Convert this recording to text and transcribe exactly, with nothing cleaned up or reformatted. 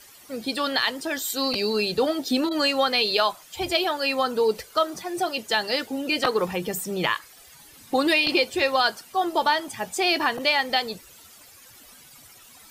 기존 안철수, 유의동, 김웅 의원에 이어 최재형 의원도 특검 찬성 입장을 공개적으로 밝혔습니다. 본회의 개최와 특검 법안 자체에 반대한다는